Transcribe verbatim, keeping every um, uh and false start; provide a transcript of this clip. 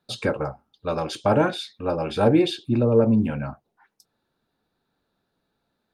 esquerra, la dels pares, la dels avis i la de la minyona.